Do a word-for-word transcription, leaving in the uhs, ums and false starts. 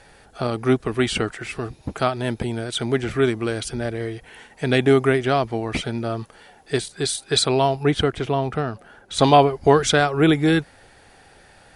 uh, group of researchers for cotton and peanuts, and we're just really blessed in that area. And they do a great job for us. And um, it's it's it's a long research is long term. Some of it works out really good.